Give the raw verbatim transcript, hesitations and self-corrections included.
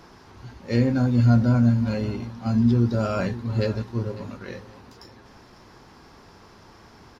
އޭނާގެ ހަނދާނަށް އައީ އަންޖޫދާ އެކު ހޭދަކުރެވުނު ރޭ